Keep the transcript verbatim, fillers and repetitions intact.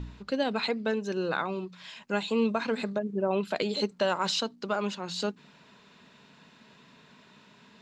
وكده باحب أنزل أعوم، رايحين البحر باحب أنزل أعوم في أي حتة، على الشط بقى مش على الشط.